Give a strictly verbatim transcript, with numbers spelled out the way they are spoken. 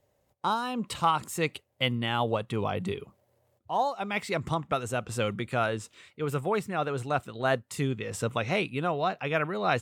I'm toxic, and now what do I do? All I'm actually I'm pumped about this episode because it was a voicemail that was left that led to this of like, hey, you know what? I got to realize